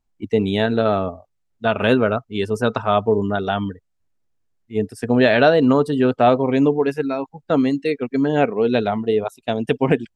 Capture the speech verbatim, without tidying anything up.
y tenía la, la red, ¿verdad? Y eso se atajaba por un alambre. Y entonces como ya era de noche, yo estaba corriendo por ese lado justamente, creo que me agarró el alambre básicamente por el